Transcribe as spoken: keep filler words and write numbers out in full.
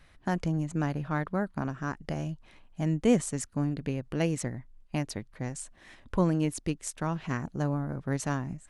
Hunting is mighty hard work on a hot day, and this is going to be a blazer," answered Chris, pulling his big straw hat lower over his eyes.